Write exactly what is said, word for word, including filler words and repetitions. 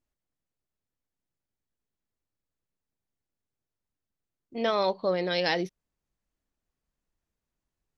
No, joven, oiga, dis-